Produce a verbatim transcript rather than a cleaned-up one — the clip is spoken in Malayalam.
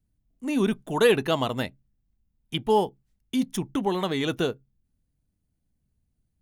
നീ ഒരു കുട എടുക്കാൻ മറന്നേ. ഇപ്പോ ഈ ചുട്ടുപൊള്ളണ വെയിലത്ത്